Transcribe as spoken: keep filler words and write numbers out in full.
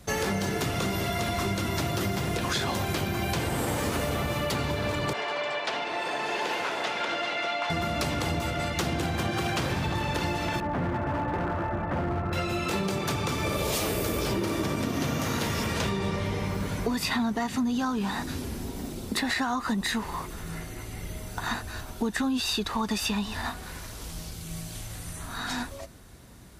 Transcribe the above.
刘少，我欠了白凤的药源，这是凹痕之物，我终于洗脱我的嫌疑了。